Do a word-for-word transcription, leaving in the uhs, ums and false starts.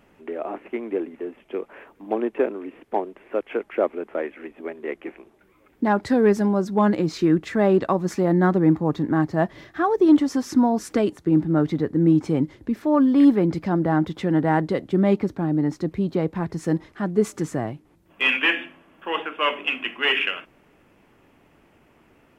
They are asking their leaders to monitor and respond to such travel advisories when they are given. Now, tourism was one issue, trade obviously another important matter. How are the interests of small states being promoted at the meeting? Before leaving to come down to Trinidad, Jamaica's Prime Minister, P J Patterson, had this to say. In this process of integration,